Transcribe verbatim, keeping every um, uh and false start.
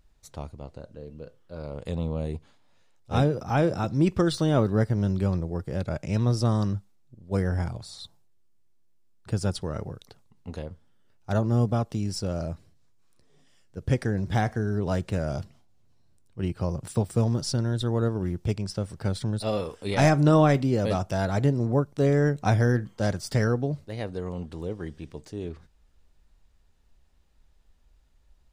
let's talk about that day. But uh, anyway, I, I, I, me personally, I would recommend going to work at an Amazon warehouse because that's where I worked. Okay. I don't know about these, uh, the picker and packer, like, uh, what do you call it? Fulfillment centers or whatever, where you're picking stuff for customers. Oh, yeah. I have no idea about that. I didn't work there. I heard that it's terrible. They have their own delivery people, too.